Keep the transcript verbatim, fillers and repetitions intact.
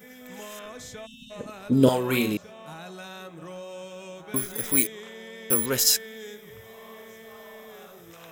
Not really. If we the risk